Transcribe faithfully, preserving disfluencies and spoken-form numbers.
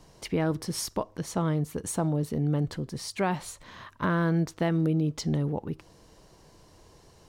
to be able to spot the signs that someone's in mental distress, and then we need to know what we